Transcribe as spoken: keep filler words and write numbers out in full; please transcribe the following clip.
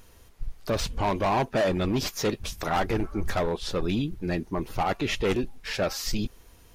Das Pendant bei einer nicht selbsttragenden Karosserie nennt man Fahrgestell, Chassis.